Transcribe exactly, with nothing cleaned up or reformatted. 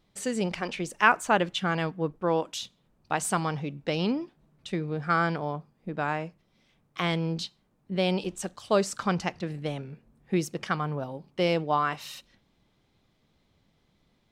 In countries outside of China were brought by someone who'd been to Wuhan or Hubei, and then it's a close contact of them who's become unwell, their wife.